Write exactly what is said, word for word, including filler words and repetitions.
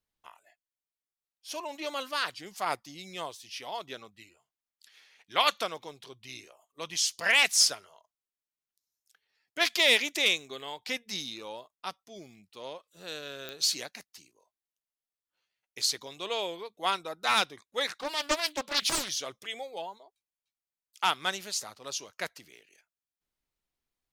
male. Sono un Dio malvagio, infatti gli gnostici odiano Dio, lottano contro Dio, lo disprezzano, perché ritengono che Dio, appunto, eh, sia cattivo. E secondo loro, quando ha dato quel comandamento preciso al primo uomo, ha manifestato la sua cattiveria.